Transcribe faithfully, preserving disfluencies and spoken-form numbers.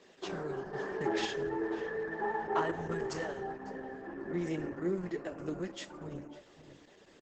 Terrible fiction. I'm Modell, reading Brood of the Witch Queen.